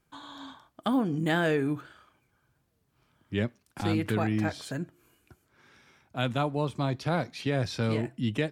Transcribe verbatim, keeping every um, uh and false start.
Oh, no. Yep. So and your twat is, tax then? Uh, that was my tax, yeah. So yeah. you get